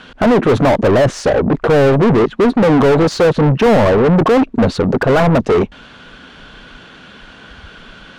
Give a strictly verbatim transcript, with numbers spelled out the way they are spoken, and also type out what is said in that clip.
And it was not the less so because with it was mingled a certain joy in the greatness of the calamity.